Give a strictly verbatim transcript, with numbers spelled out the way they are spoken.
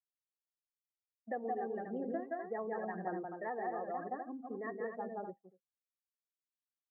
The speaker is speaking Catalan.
Damunt la cornisa hi ha una gran balustrada d'obra amb pinacles als baixos.